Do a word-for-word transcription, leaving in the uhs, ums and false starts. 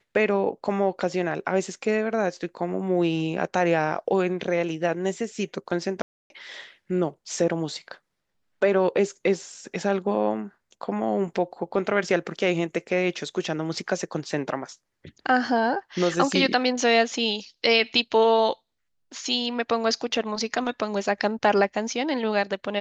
pero como ocasional. A veces que de verdad estoy como muy atareada o en realidad necesito concentrar, no, cero música. Pero es, es, es algo como un poco controversial porque hay gente que de hecho escuchando música se concentra más. Ajá, No sé aunque si, yo también soy así, eh, tipo, si me pongo a escuchar música, me pongo es a cantar la canción en lugar de poner